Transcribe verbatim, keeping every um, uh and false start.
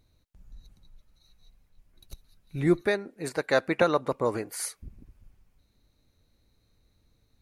Leupen is the capital of the province.